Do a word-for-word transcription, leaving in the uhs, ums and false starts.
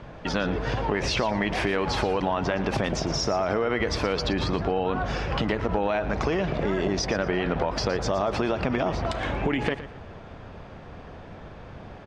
With strong midfields, forward lines and defences. So whoever gets first use of the ball and can get the ball out in the clear is going to be in the box seat. So hopefully that can be us. What do you think?